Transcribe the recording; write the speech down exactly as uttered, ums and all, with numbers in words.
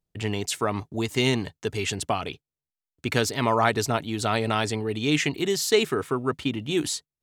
originates from within the patient's body. Because M R I does not use ionizing radiation, it is safer for repeated use.